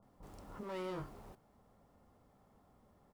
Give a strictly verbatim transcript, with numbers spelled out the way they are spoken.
ทำไมอ่ะ